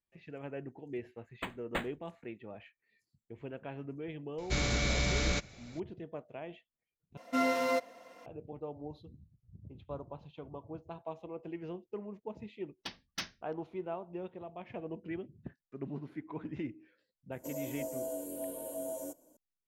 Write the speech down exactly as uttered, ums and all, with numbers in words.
assisti, na verdade, do começo, assisti do, do meio pra frente, eu acho. Eu fui na casa do meu irmão, muito tempo atrás. Aí depois do almoço, a gente parou pra assistir alguma coisa, tava passando na televisão, todo mundo ficou assistindo. Aí no final, deu aquela baixada no clima, todo mundo ficou ali, daquele jeito